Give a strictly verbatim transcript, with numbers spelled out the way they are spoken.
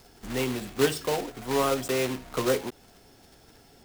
His name is Briscoe, if you know what I'm saying, correct me.